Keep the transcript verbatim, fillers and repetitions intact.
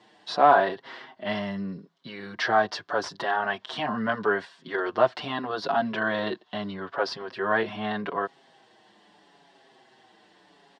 side and you tried to press it down. I can't remember if your left hand was under it and you were pressing with your right hand, or